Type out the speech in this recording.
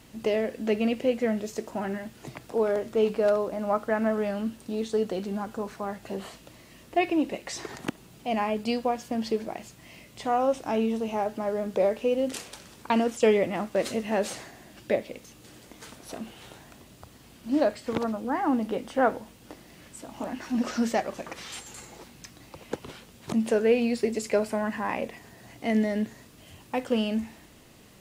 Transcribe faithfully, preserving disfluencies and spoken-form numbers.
they're, the guinea pigs are in just a corner, or they go and walk around my room. Usually they do not go far because they're guinea pigs, and I do watch them supervise. Charles, I usually have my room barricaded. I know it's dirty right now, but it has barricades. So, he likes to run around and get in trouble. So, hold on, I'm going to close that real quick. And so they usually just go somewhere and hide. And then I clean.